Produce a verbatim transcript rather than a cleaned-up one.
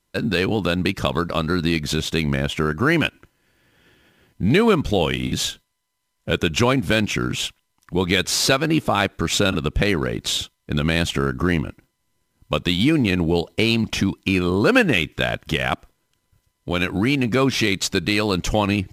and they will then be covered under the existing master agreement. New employees at the joint ventures will get seventy-five percent of the pay rates in the master agreement, but the union will aim to eliminate that gap when it renegotiates the deal in twenty